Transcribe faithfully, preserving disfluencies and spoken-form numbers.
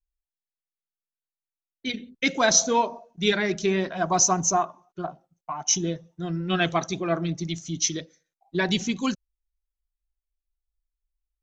E, e questo direi che è abbastanza facile, non, non è particolarmente difficile. La difficoltà